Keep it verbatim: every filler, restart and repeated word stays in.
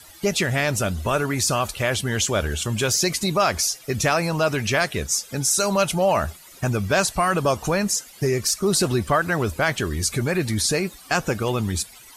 Get your hands on buttery soft cashmere sweaters from just sixty bucks, Italian leather jackets, and so much more. And the best part about Quince, they exclusively partner with factories committed to safe, ethical, and responsible